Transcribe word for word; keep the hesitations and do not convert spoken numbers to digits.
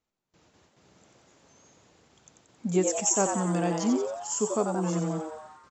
детский сад номер один сухобузимо